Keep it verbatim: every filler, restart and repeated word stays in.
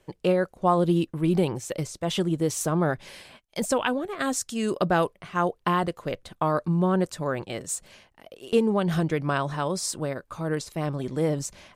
air quality readings, especially this summer. And so I want to ask you about how adequate our monitoring is. In one hundred Mile House, where Carter's family lives,